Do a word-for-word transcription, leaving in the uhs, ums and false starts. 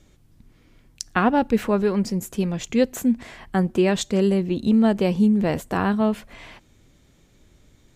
Aber bevor wir uns ins Thema stürzen, an der Stelle wie immer der Hinweis darauf,